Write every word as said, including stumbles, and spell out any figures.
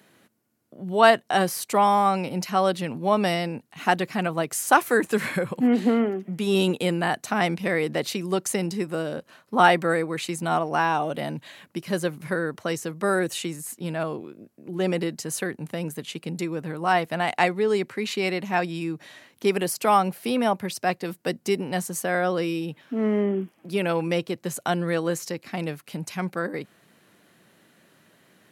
what a strong, intelligent woman had to kind of like suffer through mm-hmm. being in that time period, that she looks into the library where she's not allowed. And because of her place of birth, she's, you know, limited to certain things that she can do with her life. And I, I really appreciated how you gave it a strong female perspective, but didn't necessarily, mm. you know, make it this unrealistic kind of contemporary